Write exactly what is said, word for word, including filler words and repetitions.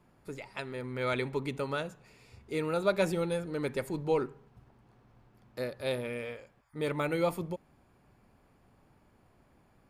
pues ya me, me valía un poquito más. Y en unas vacaciones me metí a fútbol. Eh, eh, mi hermano iba a fútbol.